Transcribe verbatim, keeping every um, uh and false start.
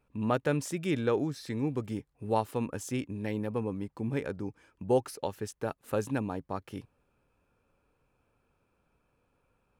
ꯃꯇꯝꯁꯤꯒꯤ ꯂꯧꯎ ꯁꯤꯡꯎꯕꯒꯤ ꯋꯥꯐꯝ ꯑꯁꯤ ꯅꯩꯅꯕ ꯃꯃꯤ ꯀꯨꯝꯍꯩ ꯑꯗꯨ ꯕꯣꯛꯁ ꯑꯣꯐꯤꯁꯇ ꯐꯖꯅ ꯃꯥꯏ ꯄꯥꯛꯈꯤ꯫